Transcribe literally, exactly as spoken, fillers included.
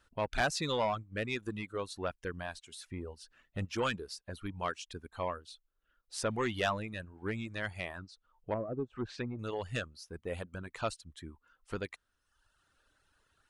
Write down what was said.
While passing along, many of the Negroes left their masters' fields and joined us as we marched to the cars. Some were yelling and wringing their hands, while others were singing little hymns that they had been accustomed to for the